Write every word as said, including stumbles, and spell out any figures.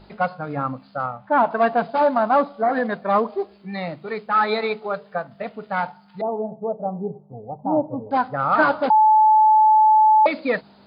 Kas nav jāmaksā? Kā, vai tas saimā nav spļaujamie trauki? Nē, tur ir tā ierīkots, ka deputāts spļauj viens otram virsū. Kā tas? Esies